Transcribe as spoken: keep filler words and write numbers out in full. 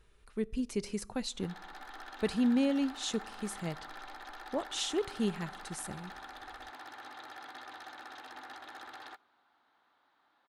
repeated his question, but he merely shook his head. What should he have to say?